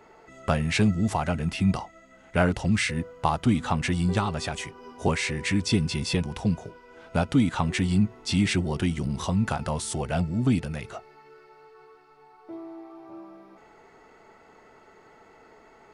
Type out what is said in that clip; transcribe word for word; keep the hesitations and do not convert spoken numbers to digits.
本身无法让人听到，然而同时把对抗之音压了下去，或使之渐渐陷入痛苦，那对抗之音即使我对永恒感到索然无味的那个。